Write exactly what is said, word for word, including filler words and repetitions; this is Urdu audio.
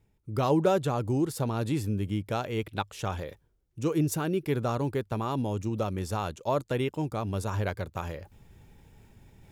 گاؤڈا جاگور سماجی زندگی کا ایک نقشہ ہے جو انسانی کرداروں کے تمام موجودہ مزاج اور طریقوں کا مظاہرہ کرتا ہے۔